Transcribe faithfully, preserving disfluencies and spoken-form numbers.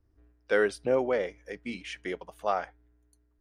There is no way a bee should be able to fly.